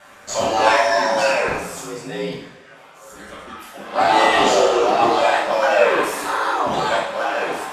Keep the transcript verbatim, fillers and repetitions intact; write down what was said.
His knee.